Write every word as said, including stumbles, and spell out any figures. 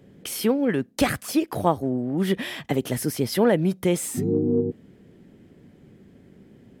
le quartier Croix-Rouge avec l'association La Mutesse.